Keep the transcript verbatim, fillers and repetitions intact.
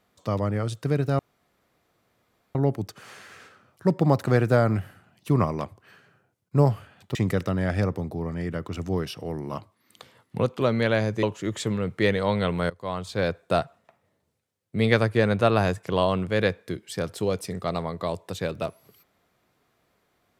vastaavan ja sitten vedetään loput. Loppumatka vedetään junalla. No, yksinkertainen ja helpon kuuloinen idea, kun se voisi olla. Mulle tulee mieleen heti yksi semmoinen pieni ongelma, joka on se, että minkä takia ne tällä hetkellä on vedetty sieltä Suezin kanavan kautta sieltä